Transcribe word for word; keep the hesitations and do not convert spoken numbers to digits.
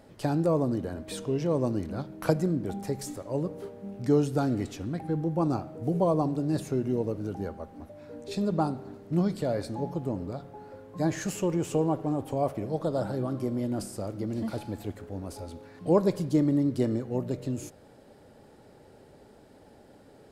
kendi alanıyla, yani psikoloji alanıyla kadim bir teksti alıp gözden geçirmek ve bu bana bu bağlamda ne söylüyor olabilir diye bakmak. Şimdi ben Nuh hikayesini okuduğumda yani şu soruyu sormak bana tuhaf geliyor. O kadar hayvan gemiye nasıl sığar? Geminin kaç metreküp olması lazım? Oradaki geminin gemi, oradaki